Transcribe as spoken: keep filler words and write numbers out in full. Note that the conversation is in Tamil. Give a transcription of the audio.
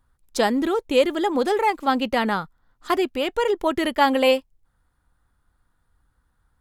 சந்துரு தேர்வுல முதல் ரேங்க் வாங்கிட்டானா? அதை பேப்பரில் போட்டு இருக்காங்களே!